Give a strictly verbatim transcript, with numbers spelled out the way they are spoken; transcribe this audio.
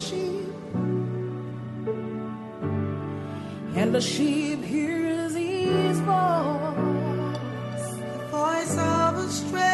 sheep, and the sheep hears his voice, the voice of a stranger.